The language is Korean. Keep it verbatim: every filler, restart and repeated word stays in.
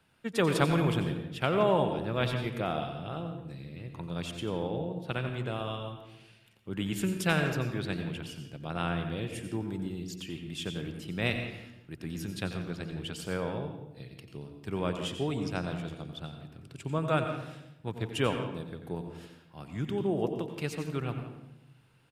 실제 우리 장모님 오셨네요. 샬롬, 안녕하십니까? 네, 건강하십시오. 사랑합니다. 우리 이승찬 선교사님 오셨습니다. 마나임의 주도 미니스트리 미셔너리 팀에 우리 또 이승찬 선교사님 오셨어요. 네, 이렇게 또 들어와 주시고 인사 나누셔서 감사합니다. 또 조만간 뭐 뵙죠. 네, 뵙고 어, 유도로 어떻게 선교를 하고